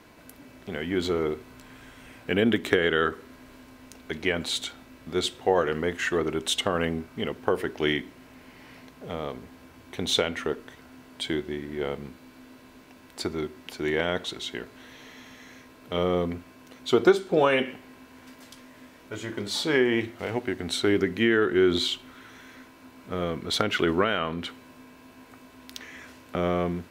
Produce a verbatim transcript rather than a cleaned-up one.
you know, use a an indicator against this part and make sure that it's turning, you know, perfectly um, concentric to the um, to the to the axis here. Um, so at this point, as you can see, I hope you can see, the gear is um, essentially round. Um,